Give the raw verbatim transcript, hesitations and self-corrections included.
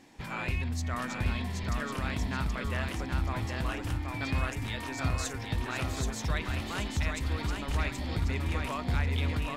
Hide in the stars at night, terrorized not by death, but not by life. Memorize the edges on a surgical knife, so a strife, asteroids on the right, maybe a bug-eyed alien.